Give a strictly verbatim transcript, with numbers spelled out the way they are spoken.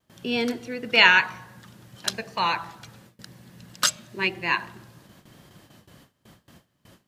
in through the back of the clock like that.